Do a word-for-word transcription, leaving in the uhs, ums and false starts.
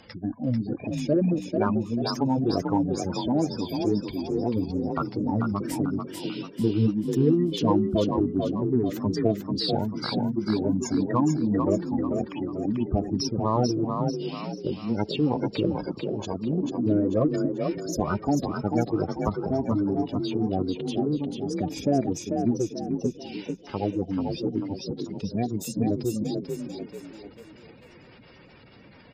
quatre-vingt-onze F M, l'enregistrement de la conversation se fait toujours dans un appartement marseillais. Les invités, Jean-Paul Belbéjade et François François, de vingt-cinq ans, une lettre en lettre du professeur littérature actuelle. Aujourd'hui, l'un et l'autre se racontent à travers leur parcours dans l'éducation de la lecture jusqu'à faire de ces deux activités travail de réalisation des concepts littéraires et cinématographiques.